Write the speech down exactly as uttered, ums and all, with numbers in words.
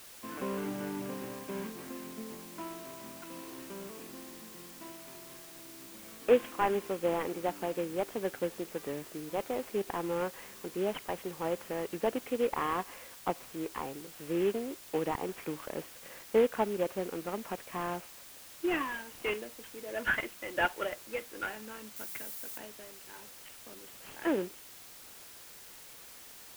Ich freue mich so sehr, in dieser Folge Jette begrüßen zu dürfen. Jette ist Hebamme und wir sprechen heute über die P D A, ob sie ein Segen oder ein Fluch ist. Willkommen, Jette, in unserem Podcast. Ja, schön, dass ich wieder dabei sein darf oder jetzt in eurem neuen Podcast dabei sein darf. Ich freue mich total. Mhm.